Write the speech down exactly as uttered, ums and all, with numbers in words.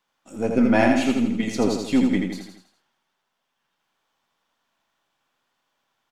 that the man shouldn't be so stupid.